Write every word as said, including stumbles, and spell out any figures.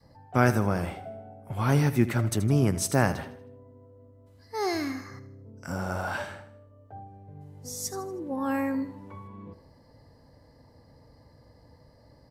By the way, why have you come to me instead? uh... So warm.